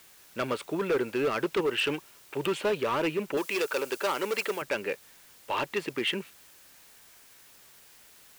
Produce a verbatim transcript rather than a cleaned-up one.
நம்ம ஸ்கூல்ல இருந்து அடுத்த வருஷம் புதுசா யாரையும் போட்டியில கலந்துக்க அனுமதிக்க மாட்டாங்க. பார்ட்டிசிபேஷன்